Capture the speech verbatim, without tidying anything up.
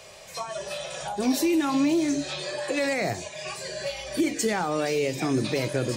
Don't see no men. Look at that. Get y'all ass on the back of the